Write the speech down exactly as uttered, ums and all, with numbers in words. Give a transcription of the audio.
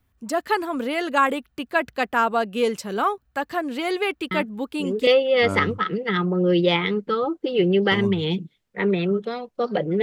जखन हम रेलगाड़ीक टिकट कटाबय गेल छलहुँ तखन रेलवे टिकट बुकिंग những के cái ờ, sản phẩm nào mà người già ăn tốt, ví dụ như ba Ồ, mẹ ba mẹ em có có bệnh